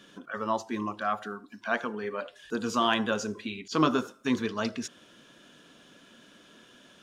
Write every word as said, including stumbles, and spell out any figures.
everything else being looked after impeccably, but the design does impede some of the th- things we'd like to see.